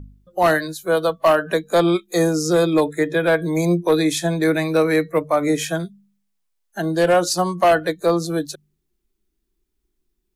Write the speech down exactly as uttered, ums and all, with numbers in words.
points where the particle is located at mean position during the wave propagation, and there are some particles which